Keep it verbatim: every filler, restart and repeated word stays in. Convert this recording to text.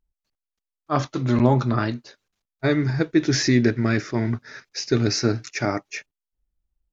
After the long night, I am happy to see that my phone still has a charge.